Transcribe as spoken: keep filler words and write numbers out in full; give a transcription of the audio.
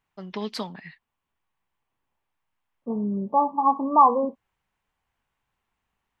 很多种哎、嗯，但是它是冒烟